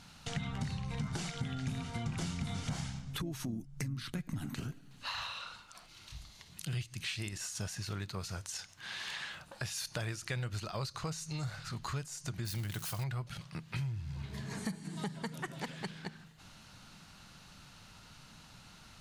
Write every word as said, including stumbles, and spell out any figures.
Tofu im Speckmantel. Richtig schön ist das, die Solidar-Satz. Ich darf jetzt gerne ein bisschen auskosten, so kurz, bis ich mich wieder gefangen habe.